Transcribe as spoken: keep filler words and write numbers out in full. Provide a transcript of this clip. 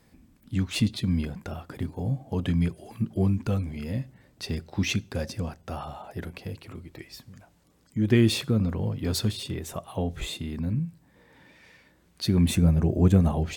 육 시쯤이었다. 그리고 어둠이 온, 온 땅 위에 제구 시까지 왔다. 이렇게 기록이 되어 있습니다. 유대의 시간으로 여섯 시에서 아홉 시는 지금 시간으로 오전 아홉